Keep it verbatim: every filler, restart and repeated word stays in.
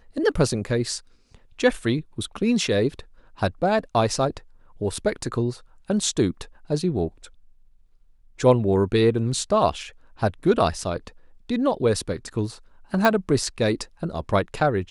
In the present case, Geoffrey was clean-shaved, had bad eyesight, wore spectacles, and stooped as he walked. John wore a beard and moustache, had good eyesight, did not wear spectacles, and had a brisk gait and upright carriage.